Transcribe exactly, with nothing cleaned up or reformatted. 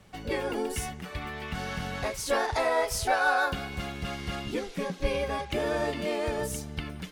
News Extra, extra. You could be the good news.